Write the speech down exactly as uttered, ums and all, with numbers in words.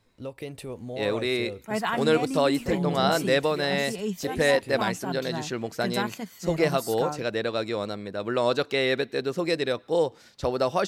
예, 우리 오늘부터 이틀 동안 네 번의 집회 때 말씀 전해주실 목사님 소개하고 제가 내려가기 원합니다. 물론 어저께 예배 때도 소개드렸고 저보다 훨씬